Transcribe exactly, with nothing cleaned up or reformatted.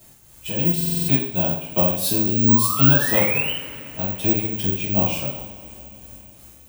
James kidnapped by Selene's inner circle and taken to Genosha.